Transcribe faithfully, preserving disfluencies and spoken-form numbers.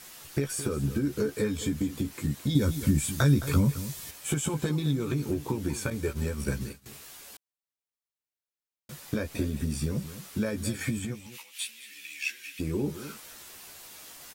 personnes de E L G B T Q I A plus, à l'écran se sont améliorées au cours des cinq dernières années. La télévision, la diffusion continue et les jeux vidéo